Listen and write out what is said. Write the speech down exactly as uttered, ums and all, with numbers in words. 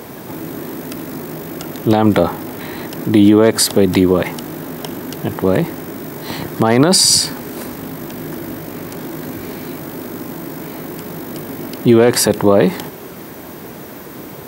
lambda dux by dy at y minus ux at y